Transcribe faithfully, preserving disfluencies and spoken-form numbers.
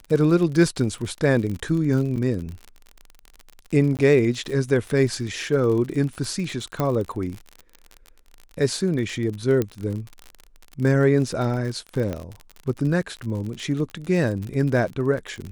At a little distance were standing two young men, engaged, as their faces showed, in facetious colloquy. As soon as she observed them, Marian's eyes fell, but the next moment she looked again in that direction.